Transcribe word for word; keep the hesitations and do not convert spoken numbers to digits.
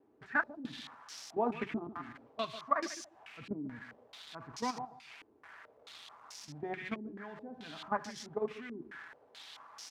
Heaven was the company of Christ's atonement at the cross. The atonement in the Old Testament, I think we go through